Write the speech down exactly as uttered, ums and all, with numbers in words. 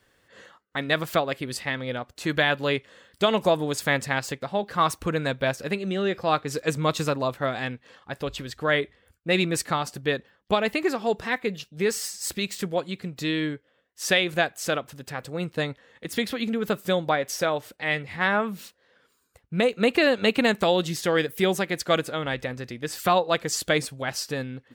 I never felt like he was hamming it up too badly. Donald Glover was fantastic. The whole cast put in their best. I think Emilia Clarke, is, as much as I love her, and I thought she was great, maybe miscast a bit. But I think as a whole package, this speaks to what you can do, save that setup for the Tatooine thing. It speaks to what you can do with a film by itself, and have... Make make a make an anthology story that feels like it's got its own identity. This felt like a space western